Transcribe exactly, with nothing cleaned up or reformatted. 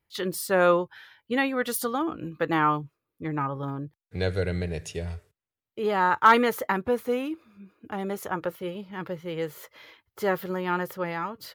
And so, you know, you were just alone, but now you're not alone. Never a minute, yeah. Yeah, I miss empathy. I miss empathy. Empathy is definitely on its way out.